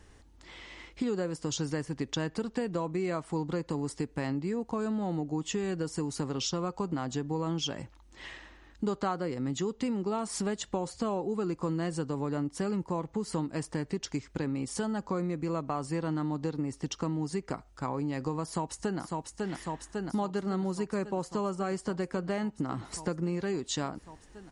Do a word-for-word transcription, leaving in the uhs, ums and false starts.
hiljadu devetsto šezdeset četvrte. dobija Fulbrightovu stipendiju kojom mu omogućuje da se usavršava kod Nađe Boulanger. Do tada je, međutim, Glas već postao uveliko nezadovoljan celim korpusom estetičkih premisa na kojim je bila bazirana modernistička muzika, kao i njegova sopstvena. Sopstvena, sopstvena. Moderna muzika je postala zaista dekadentna, stagnirajuća.